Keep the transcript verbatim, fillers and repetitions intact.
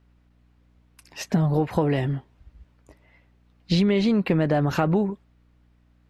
C'est un gros problème. J'imagine que madame Rabault…